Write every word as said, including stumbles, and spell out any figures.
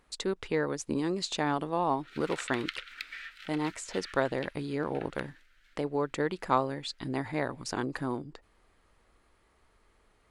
to appear was the youngest child of all, little Frank, the next his brother, a year older. They wore dirty collars, and their hair was uncombed.